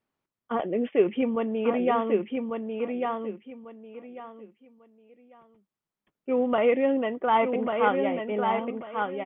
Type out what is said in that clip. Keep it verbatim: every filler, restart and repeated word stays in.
อ่านหนังสือพิมพ์วันนี้หรือยังพิมพ์วันนี้หรือยังพิมพ์วันนี้หรือยังรู้ไหมเรื่องนั้นกลายเป็นข่าวใหญ่ไปแล้วเป็นข่าวใหญ่